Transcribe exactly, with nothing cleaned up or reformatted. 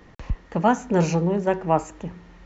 квас на ржаной закваске